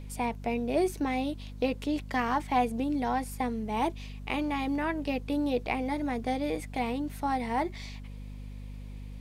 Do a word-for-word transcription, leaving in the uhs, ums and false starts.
What's happened is my little calf has been lost somewhere and I am not getting it, and her mother is crying for her.